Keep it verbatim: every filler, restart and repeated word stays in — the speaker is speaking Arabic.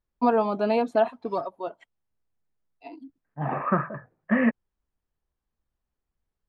الرمضانية بصراحة بتبقى أفضل يعني.